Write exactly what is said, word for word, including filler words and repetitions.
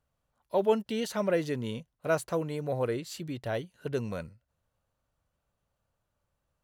अवन्ती साम्रायजोनि राजथावनि महरै सिबिथाय होदोंमोन।